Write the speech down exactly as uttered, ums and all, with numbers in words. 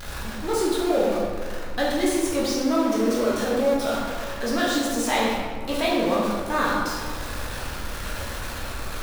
Not at all. And Missus Gibson London is with her daughter, as much as to say, if anyone, that.